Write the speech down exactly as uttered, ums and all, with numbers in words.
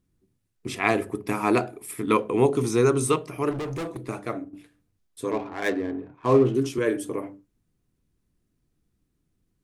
مش عارف كنت هلا في لو موقف زي ده بالظبط، حوار الباب ده كنت هكمل بصراحة عادي يعني، حاول ما اشغلش بالي بصراحة.